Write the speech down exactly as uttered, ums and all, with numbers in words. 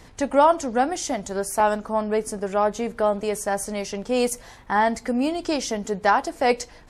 to grant remission to the seven convicts in the Rajiv Gandhi assassination case and communication to that effect